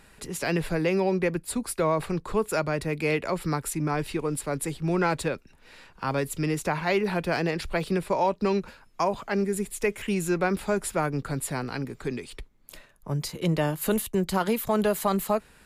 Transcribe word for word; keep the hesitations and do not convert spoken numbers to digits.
ist eine Verlängerung der Bezugsdauer von Kurzarbeitergeld auf maximal vierundzwanzig Monate. Arbeitsminister Heil hatte eine entsprechende Verordnung auch angesichts der Krise beim Volkswagen-Konzern angekündigt. Und in der fünften Tarifrunde von Volkswagen